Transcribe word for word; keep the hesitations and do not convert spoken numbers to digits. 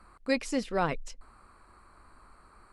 Grix is right.